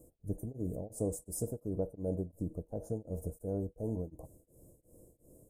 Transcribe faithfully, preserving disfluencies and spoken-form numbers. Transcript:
The committee also specifically recommended the protection of the fairy penguin park.